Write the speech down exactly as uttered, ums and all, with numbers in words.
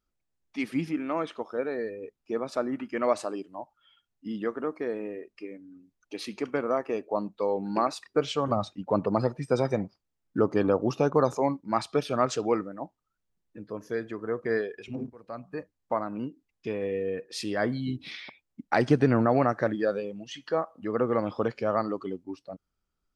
difícil, ¿no? Escoger eh, qué va a salir y qué no va a salir, ¿no? Y yo creo que, que, que sí que es verdad que cuanto más personas y cuanto más artistas hacen lo que les gusta de corazón, más personal se vuelve, ¿no? Entonces yo creo que es muy importante para mí que si hay, hay que tener una buena calidad de música, yo creo que lo mejor es que hagan lo que les gusta.